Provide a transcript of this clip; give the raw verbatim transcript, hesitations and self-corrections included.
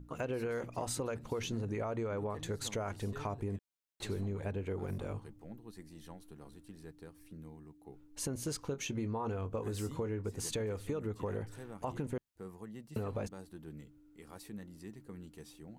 Editor, I'll select portions of the audio I want to extract and copy and to a new editor window. Since this clip should be mono but was recorded with the stereo field recorder, I'll convert mono by